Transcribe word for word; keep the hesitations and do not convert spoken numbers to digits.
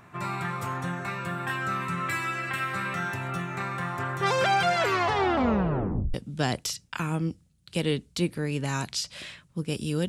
But um, get a degree that will get you a